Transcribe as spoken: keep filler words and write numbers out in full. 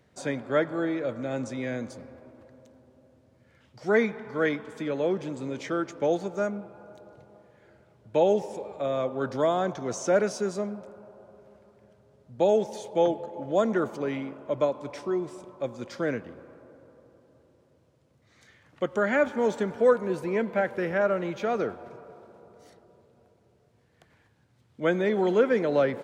Saint Gregory of Nazianzen. Great, great theologians in the church, both of them. Both uh, were drawn to asceticism. Both spoke wonderfully about the truth of the Trinity. But perhaps most important is the impact they had on each other. When they were living a life